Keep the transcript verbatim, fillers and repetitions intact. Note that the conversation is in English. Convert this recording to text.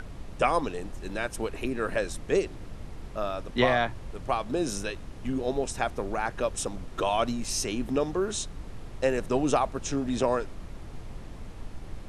dominant, and that's what Hader has been. Uh, the yeah. Problem, the problem is, is that you almost have to rack up some gaudy save numbers, and if those opportunities aren't